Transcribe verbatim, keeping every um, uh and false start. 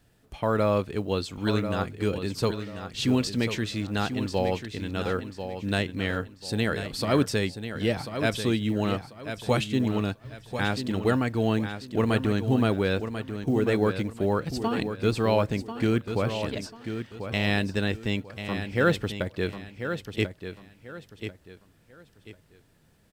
part of, it was really not good. And so she wants to make sure she's not involved in another nightmare scenario. So I would say, yeah, absolutely. You want to question, you want to ask, you know, where am I going? What am I doing? Who am I with? Who are they working for? It's fine. Those are all, I think, good questions. And then I think from Hera's perspective, if